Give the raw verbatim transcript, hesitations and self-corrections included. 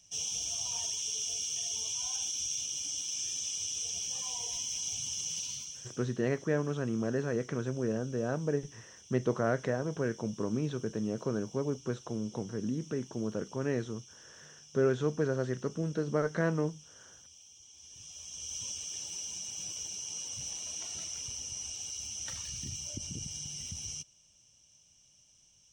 Pero si tenía que cuidar unos animales, sabía que no se murieran de hambre, me tocaba quedarme por el compromiso que tenía con el juego y pues con, con Felipe y como tal con eso. Pero eso pues hasta cierto punto es bacano.